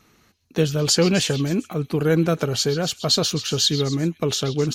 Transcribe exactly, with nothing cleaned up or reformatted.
Des del seu naixement, el torrent de Tresserres passa successivament pels següents